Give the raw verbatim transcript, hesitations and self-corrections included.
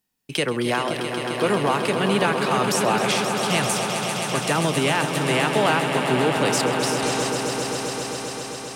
Get a reality. Go to rocketmoney.com slash cancel or download the app from the Apple app or Google Play stores.